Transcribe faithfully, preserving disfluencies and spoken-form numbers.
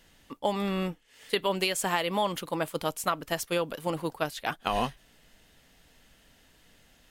om, typ om det är så här imorgon så kommer jag få ta ett snabbtest på jobbet, hon är sjuksköterska. Ja.